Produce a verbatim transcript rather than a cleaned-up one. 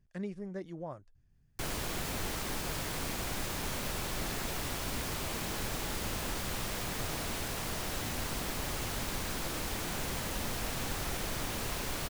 anything that you want.